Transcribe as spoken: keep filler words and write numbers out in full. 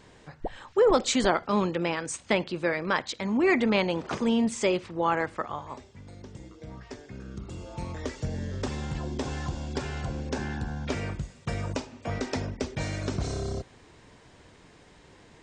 We will choose our own demands, thank you very much, and we're demanding clean, safe water for all.